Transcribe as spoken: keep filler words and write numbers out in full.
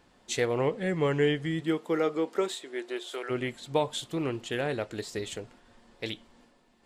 Dicevano, eh ma nei video con la GoPro si vede solo l'Xbox, tu non ce l'hai la PlayStation. E lì